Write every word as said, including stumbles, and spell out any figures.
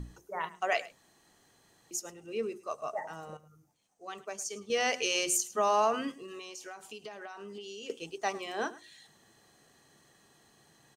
Yeah. All right. This one dulu. We've got about yeah. um, one question here is from Miz Rafidah Ramli. Okay, dia tanya,